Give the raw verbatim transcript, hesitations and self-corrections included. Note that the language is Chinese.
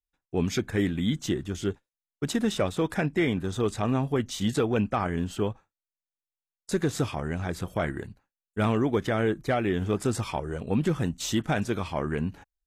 我们是可以理解，就是我记得小时候看电影的时候，常常会急着问大人说这个是好人还是坏人，然后如果家家里人说这是好人，我们就很期盼这个好人